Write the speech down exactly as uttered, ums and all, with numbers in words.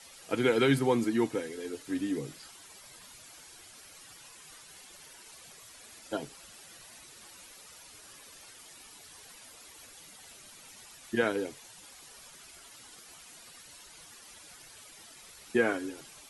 I don't know, are those the ones that you're playing? Are they the three D ones? Yeah. Yeah, yeah. Yeah, yeah.